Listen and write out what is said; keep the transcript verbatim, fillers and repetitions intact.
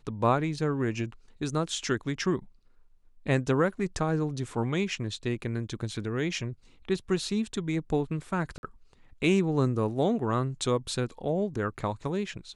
the bodies are rigid is not strictly true. And directly tidal deformation is taken into consideration, it is perceived to be a potent factor, able in the long run to upset all their calculations.